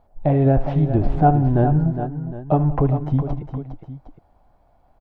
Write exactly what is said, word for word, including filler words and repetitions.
Elle est la fille de Sam Nunn, homme politique.